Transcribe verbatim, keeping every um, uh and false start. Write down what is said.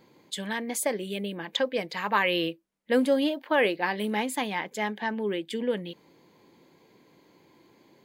ဇွန်လ၂၄ရက်နေ့မှာထုတ်ပြန်ထားပါတယ်။လုံခြုံရေးအဖွဲ့တွေကလိမ်မိုင်းဆိုင်ရာအကြမ်းဖက်မှုတွေကျူးလွန်နေ